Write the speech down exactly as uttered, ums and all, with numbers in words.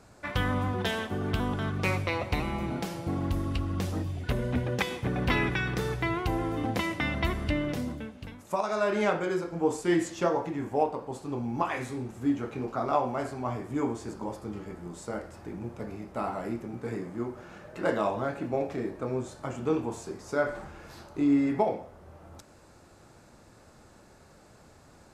Fala galerinha, beleza com vocês? Thiago aqui de volta, postando mais um vídeo aqui no canal, mais uma review. Vocês gostam de review, certo? Tem muita guitarra aí, tem muita review. Que legal, né? Que bom que estamos ajudando vocês, certo? E, bom,